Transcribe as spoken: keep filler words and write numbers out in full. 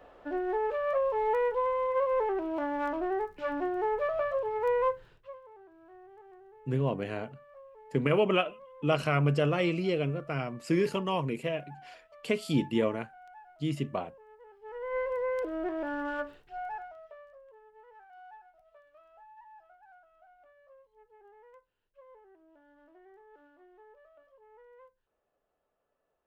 นึกออกไหมฮะถึงแม้ว่าราราคามันจะไล่เลี่ยกันก็ตามซื้อข้างนอกเนี่ยแค่แค่ขีดเดียวนะยี่สิบบาท